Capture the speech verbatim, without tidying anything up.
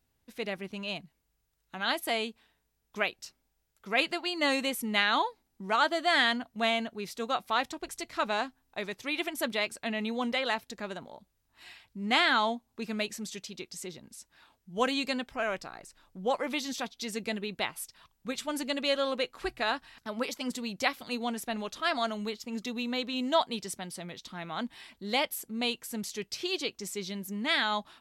to fit everything in. And I say, great. Great that we know this now, rather than when we've still got five topics to cover over three different subjects and only one day left to cover them all. Now we can make some strategic decisions. What are you going to prioritize? What revision strategies are going to be best? Which ones are going to be a little bit quicker? And which things do we definitely want to spend more time on? And which things do we maybe not need to spend so much time on? Let's make some strategic decisions now